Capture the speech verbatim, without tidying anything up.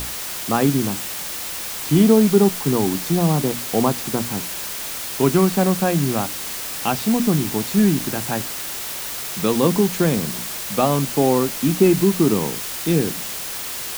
参ります。黄色いブロックの内側でお待ちください。ご乗車の際には足元にご注意ください。The local train bound for Ikebukuro is